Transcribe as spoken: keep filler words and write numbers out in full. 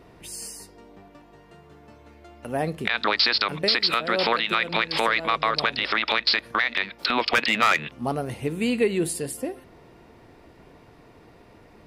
ranking. Android system six forty-nine point four eight bar twenty-three point six ranking two of twenty-nine. మనం హెవీగా use చేస్తే